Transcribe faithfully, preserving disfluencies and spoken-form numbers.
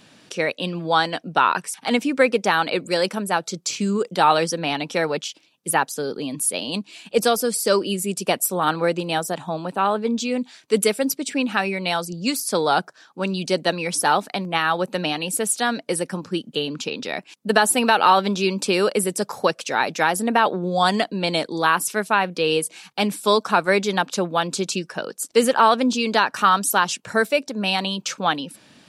in one box. And if you break it down, it really comes out to two dollars a manicure, which is absolutely insane. It's also so easy to get salon-worthy nails at home with Olive and June. The difference between how your nails used to look when you did them yourself and now with the Mani system is a complete game changer. The best thing about Olive and June too is it's a quick dry. Dries in about one minute, lasts for five days, and full coverage in up to one to two coats. Visit olive and june dot com slash perfect mani twenty.